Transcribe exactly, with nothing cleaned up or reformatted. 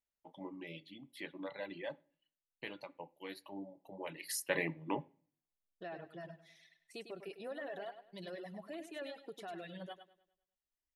como en Medellín, sí es una realidad, pero tampoco es como, como al extremo, ¿no? Claro, claro. Sí, porque yo la verdad, de lo de las mujeres sí lo había escuchado, lo del